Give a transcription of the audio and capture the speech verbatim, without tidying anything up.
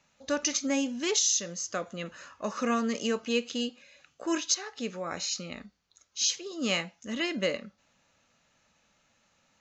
otoczyć najwyższym stopniem ochrony i opieki kurczaki właśnie, świnie, ryby.